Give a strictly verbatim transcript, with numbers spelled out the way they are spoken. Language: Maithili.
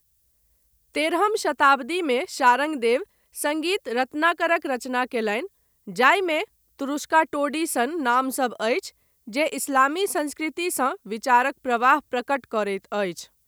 तेरहम शताब्दीमे शारङ्गदेव सङ्गीत रत्नाकरक रचना कयलनि, जाहिमे तुरुष्का टोडी सन नामसब अछि जे इस्लामी संस्कृतिसँ विचारक प्रवाह प्रकट करैत अछि।